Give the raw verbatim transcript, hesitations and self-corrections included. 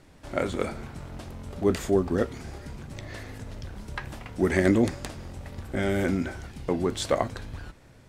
Has a wood foregrip, wood handle, and a wood stock.